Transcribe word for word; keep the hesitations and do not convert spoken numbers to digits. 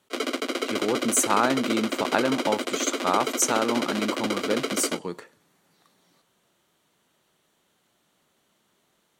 Die roten Zahlen gehen vor allem auf die Strafzahlungen an den Konkurrenten zurück.